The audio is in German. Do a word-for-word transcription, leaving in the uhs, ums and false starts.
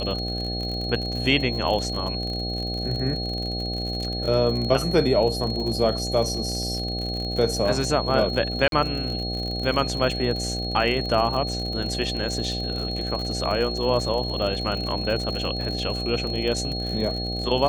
Mit wenigen Ausnahmen. Mhm. Ähm, was sind denn die Ausnahmen, wo du sagst, das ist besser? Also ich sag mal, oder? wenn man wenn man zum Beispiel jetzt Ei da hat, also inzwischen esse ich äh, gekochtes Ei und sowas auch, oder ich meine Omelette hab ich auch, hätte ich auch früher schon gegessen. Ja. Sowas